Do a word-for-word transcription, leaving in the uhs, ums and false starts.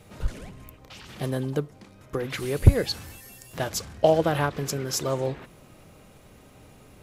and then the bridge reappears. That's all that happens in this level.